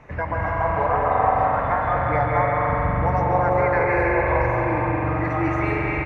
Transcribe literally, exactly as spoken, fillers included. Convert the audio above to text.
Kecamatan Tamboran melaksanakan kegiatan kolaborasi dari operasi justisi